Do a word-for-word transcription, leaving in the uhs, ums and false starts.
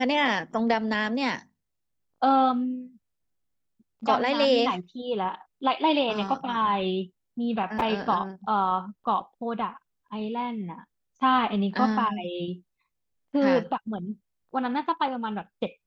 คะเนี่ยตรงดำน้ำเนี่ยเอ่อเกาะไร่เลดำน้ำมีหลายที่ละไลไลเลอ่าเนี่ยก็ไปอ่ามีแบบอ่าไปเออเออเกาะเอ่อเกาะโพดะไอแลนด์น่ะใช่อันนี้อ่ก็ไปาคือแบบค่ะเหมือนวันนั้นน่าจะไปประมาณแบบเจ็ด